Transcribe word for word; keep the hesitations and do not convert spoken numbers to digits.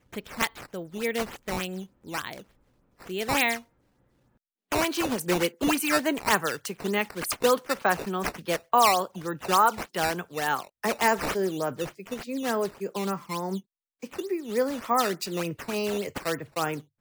to catch the weirdest thing live. See you there. Angie has made it easier than ever to connect with skilled professionals to get all your jobs done well. I absolutely love this because, you know, if you own a home, it can be really hard to maintain. It's hard to find